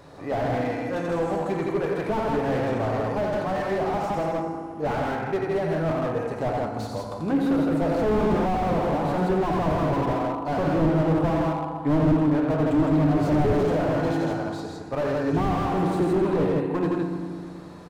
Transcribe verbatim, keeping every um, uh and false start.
يعني انه ممكن يكون اعتكاف بنهايه جماهير، وهذه الجماهير اصلا يعني بيانها نوع من الاعتكاف المسبق. ما يصير تسوي جماهير عشان زي ما صار والله يوم يوم قبل الجمعه كان السنه ليش ما كنت كنت